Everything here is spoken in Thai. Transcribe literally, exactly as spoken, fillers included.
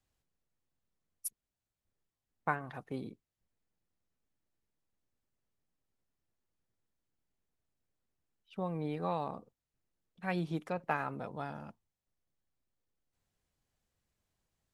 ฟังครับพี่ช่วงนี้ก็ถ้าฮิตๆก็ตามแบบว่า